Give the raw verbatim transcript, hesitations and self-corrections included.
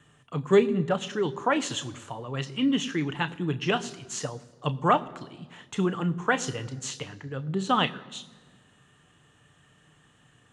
A great industrial crisis would follow, as industry would have to adjust itself abruptly to an unprecedented standard of desires.